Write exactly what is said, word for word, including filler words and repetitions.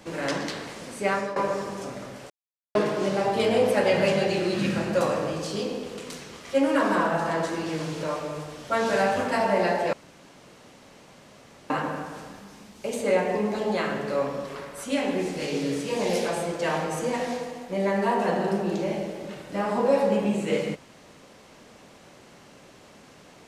Siamo nella pienezza del regno di Luigi quattordici, che non amava tanto il liuto quanto la chitarra e la chioma. Essere accompagnato sia al risveglio, sia nelle passeggiate, sia nell'andata a dormire da Robert de Bizet.